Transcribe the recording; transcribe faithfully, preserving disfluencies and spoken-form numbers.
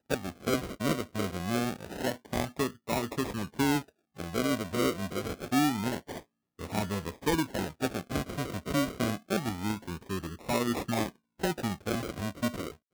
Have the president notified the man at what prospect politician approved and ready to vote in just a few minutes. The however study for a different institution from every week including college smart, coaching place, and people.